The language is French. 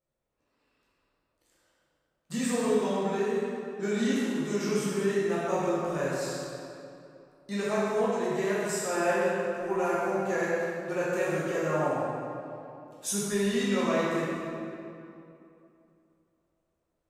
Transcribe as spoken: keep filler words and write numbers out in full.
Disons-le d'emblée, le livre de Josué n'a pas bonne presse. Il raconte les guerres d'Israël pour la conquête de la terre de Canaan. Ce pays leur a été